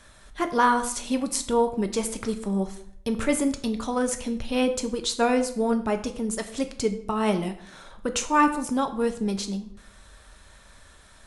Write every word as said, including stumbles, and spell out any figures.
At last he would stalk majestically forth, imprisoned in collars compared to which those worn by Dickens's afflicted Byler were trifles not worth mentioning.